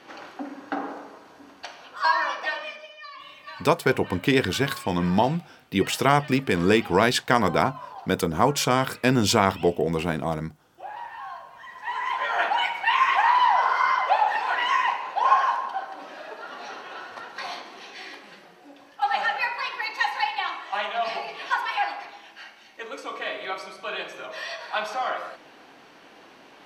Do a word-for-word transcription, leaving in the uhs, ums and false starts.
Dat werd op een keer gezegd van een man die op straat liep in Lake Rice, Canada, met een houtzaag en een zaagbok onder zijn arm.